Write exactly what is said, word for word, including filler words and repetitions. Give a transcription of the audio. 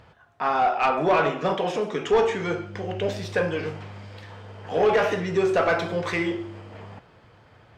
à avoir les intentions que toi tu veux pour ton système de jeu. Regarde cette vidéo si tu n'as pas tout compris.